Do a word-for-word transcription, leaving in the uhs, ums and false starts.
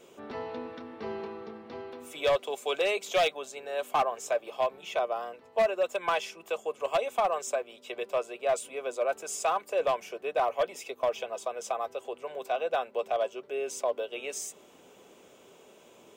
فیات و فولکس جایگزین فرانسوی ها می شوند. واردات مشروط خودروهای فرانسوی که به تازگی از سوی وزارت سمت اعلام شده در حالی است که کارشناسان صنعت خودرو معتقدند با توجه به سابقه س...